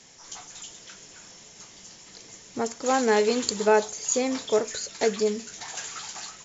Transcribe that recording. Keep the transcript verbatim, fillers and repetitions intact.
москва новинки двадцать семь корпус один